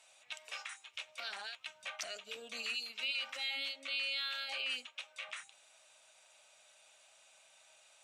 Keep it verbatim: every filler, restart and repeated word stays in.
पगड़ी भी पहने आई।